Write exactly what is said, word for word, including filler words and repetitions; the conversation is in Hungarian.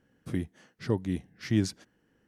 Sogi, Shiz.